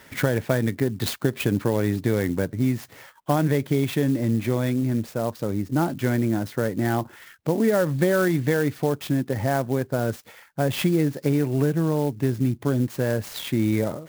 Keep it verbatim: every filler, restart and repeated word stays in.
try to find a good description for what he's doing, but he's on vacation enjoying himself, so he's not joining us right now. But we are very, very fortunate to have with us. Uh, she is a literal Disney princess. She uh,